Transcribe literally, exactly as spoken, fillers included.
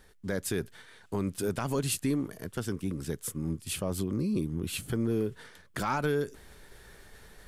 That's it. Und äh, da wollte ich dem etwas entgegensetzen. Und ich war so, nee, ich finde gerade